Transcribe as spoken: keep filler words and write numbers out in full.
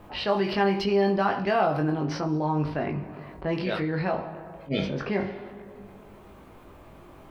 shelby county t n dot gov, and then on some long thing. Thank you yeah. for your help, mm. says Karen.